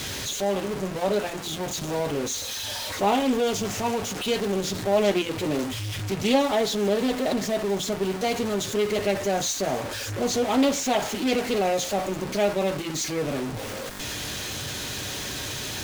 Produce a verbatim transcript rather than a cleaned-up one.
munisipale openbare ruimtes word gewaarloos. Baie inwoners ontvang ook verkeerde munisipale rekening. Die D A eis onmiddellike ingryping om stabiliteit en aanspreeklikheid te herstel. Ons sal aanhou veg vir eerlike leierskap en betroubare dienslewering.